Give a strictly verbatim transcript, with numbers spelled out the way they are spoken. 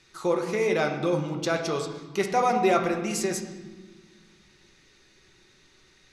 Jorge eran dos muchachos que estaban de aprendices